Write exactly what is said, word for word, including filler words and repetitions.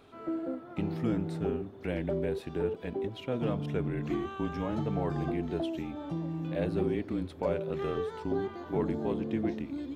Influencer, brand ambassador, and Instagram celebrity who joined the modeling industry as a way to inspire others through body positivity.